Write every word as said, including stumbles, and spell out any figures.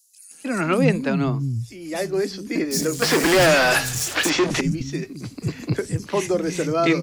¿Era unos noventa o no? Sí, algo de eso tiene. Lo que pasa es que pelea presidente y vice en fondo reservado. En,